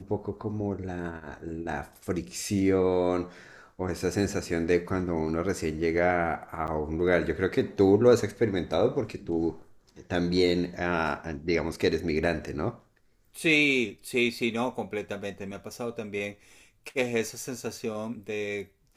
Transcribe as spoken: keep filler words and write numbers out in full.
un poco como la, la fricción o esa sensación de cuando uno recién llega a un lugar. Yo creo que tú lo has experimentado porque tú también, ah, digamos que eres migrante, ¿no? Sí, sí, sí, no, completamente. Me ha pasado también que es esa sensación de